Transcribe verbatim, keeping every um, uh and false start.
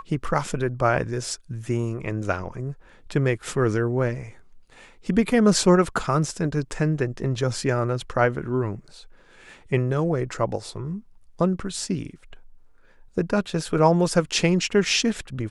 He profited by this theing and thouing to make further way. He became a sort of constant attendant in Josiana's private rooms, in no way troublesome, unperceived. The Duchess would almost have changed her shift before